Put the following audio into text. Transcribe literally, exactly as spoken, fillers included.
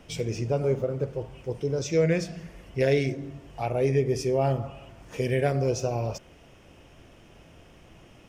solicitando diferentes postulaciones y ahí, a raíz de que se van generando esas